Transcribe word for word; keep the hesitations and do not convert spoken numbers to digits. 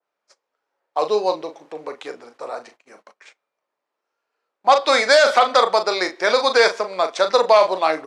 ಅದು ಒಂದು ಕುಟುಂಬ ಕೇಂದ್ರಿತ ರಾಜಕೀಯ ಪಕ್ಷ. ಮತ್ತು ಇದೇ ಸಂದರ್ಭದಲ್ಲಿ ತೆಲುಗು ದೇಶಂನ ಚಂದ್ರಬಾಬು ನಾಯ್ಡು